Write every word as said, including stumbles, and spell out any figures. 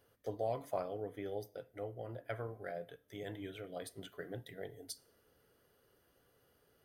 The log file reveals that no one ever read the end-user license agreement during installation.